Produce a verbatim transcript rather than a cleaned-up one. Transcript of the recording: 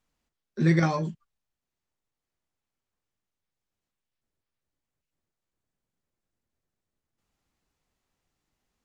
Legal.